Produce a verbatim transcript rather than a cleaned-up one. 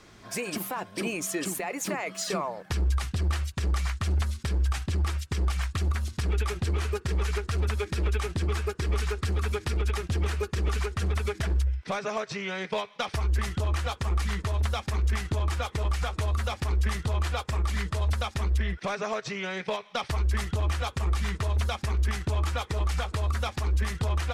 de Fabrício Satisfaction. Faz a rodinha em volta da Fabi, volta da Fabi, volta da Fabi, volta da volta da volta da Fabi, volta da Fabi, volta da Fabi. Faz a rodinha em volta da Fabi, volta da Fabi, volta da Fabi, volta da volta da volta da Fabi, volta